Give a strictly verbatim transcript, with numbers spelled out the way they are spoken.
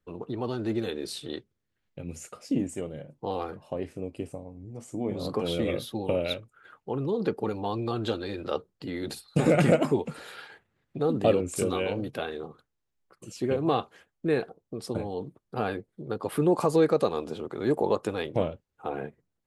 いまだにできないですし、いや、難しいですよね。はい。配布の計算、みんなすごいなって難しい、思いながら。そうなんですよ。はい。あれ、なんでこれマンガンじゃねえんだっていうのが結構、なんで4あるんですつなのよね。みたいな。違い、確かに。まあ、ね、そはい。の、はい、なんか負の数え方なんでしょうけど、よくわかってないんで。はい。はい。